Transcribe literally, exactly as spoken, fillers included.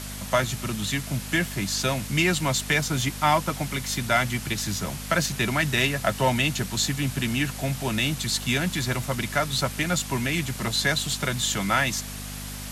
capaz de produzir com perfeição mesmo as peças de alta complexidade e precisão. Para se ter uma ideia, atualmente é possível imprimir componentes que antes eram fabricados apenas por meio de processos tradicionais